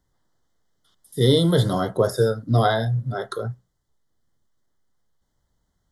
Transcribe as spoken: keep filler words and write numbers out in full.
Sim, mas não é com essa, não é, não é com,